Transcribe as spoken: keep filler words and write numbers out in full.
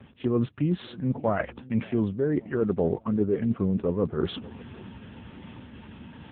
He loves peace and quiet and feels very irritable under the influence of others.